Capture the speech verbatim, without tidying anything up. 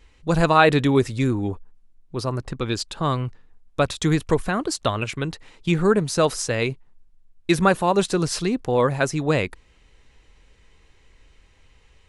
"What have I to do with you?" was on the tip of his tongue, but to his profound astonishment he heard himself say, "Is my father still asleep, or has he waked?"